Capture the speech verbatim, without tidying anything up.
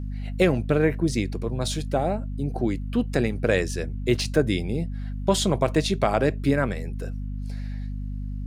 È un prerequisito per una società in cui tutte le imprese e i cittadini possono partecipare pienamente.